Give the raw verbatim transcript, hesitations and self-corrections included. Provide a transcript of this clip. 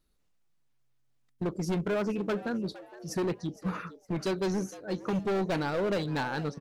Lo que siempre va a seguir faltando es el equipo. Muchas veces hay compo ganadora y nada, no se